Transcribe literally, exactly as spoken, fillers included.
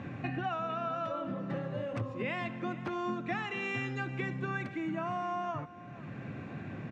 Si es con tu cariño que estoy que yo